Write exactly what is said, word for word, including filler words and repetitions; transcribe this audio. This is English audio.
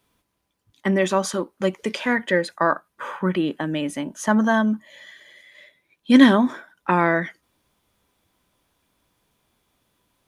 And there's also like, the characters are pretty amazing. Some of them, you know, are